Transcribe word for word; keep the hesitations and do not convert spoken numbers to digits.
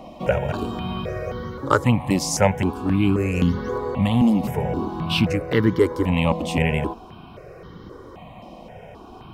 that way. I think there's something really meaningful should you ever get given the opportunity to